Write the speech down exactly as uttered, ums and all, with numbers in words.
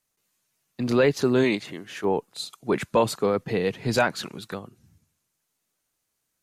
In the later Looney Tunes shorts which Bosko appeared, his accent was gone.